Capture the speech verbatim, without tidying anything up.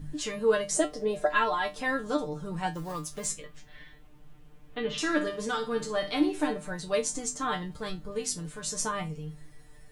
The teacher who had accepted me for ally cared little who had the world's biscuit, and assuredly was not going to let any friend of hers waste his time in playing policeman for society.